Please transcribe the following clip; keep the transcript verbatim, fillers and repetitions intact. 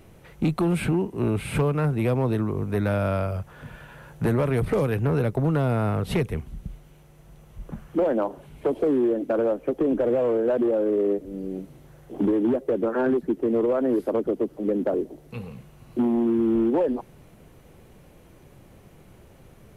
y con sus uh, zonas, digamos, del, de la, del barrio Flores, ¿no? De la Comuna siete. Bueno, yo soy encargado, yo estoy encargado del área de, de vías peatonales, higiene urbana y desarrollo socioambiental. Uh-huh. Y bueno,